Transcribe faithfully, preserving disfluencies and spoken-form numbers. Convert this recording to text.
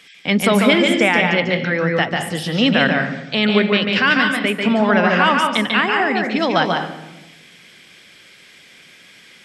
And so, and so his, his dad, dad didn't agree with that, that decision either, either and, and would make, make comments. They'd come over to the house, and, and I already feel like